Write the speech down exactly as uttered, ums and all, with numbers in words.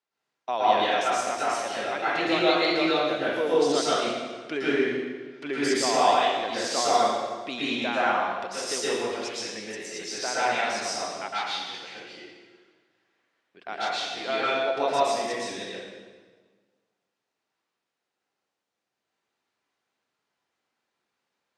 Oh, yeah, that's, that's, that's, that's yeah. I do like, I do like the full sunny blue, blue sky, you know, sun beating down, but still one hundred percent humidity. So standing out in the sun actually just trick you. Would actually, uh, what parts have you been to in India?